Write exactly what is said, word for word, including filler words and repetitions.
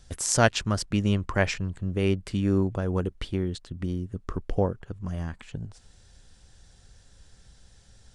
That such must be the impression conveyed to you by what appears to be the purport of my actions.